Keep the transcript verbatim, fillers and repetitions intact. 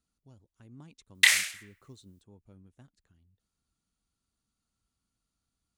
Well, I might consent to be a cousin to a poem of that kind.